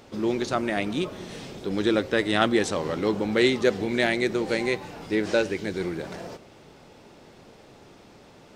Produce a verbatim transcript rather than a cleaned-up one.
लोगों के सामने आएंगी तो मुझे लगता है कि यहाँ भी ऐसा होगा। लोग मुंबई जब घूमने आएंगे तो कहेंगे देवदास देखने ज़रूर जाना है।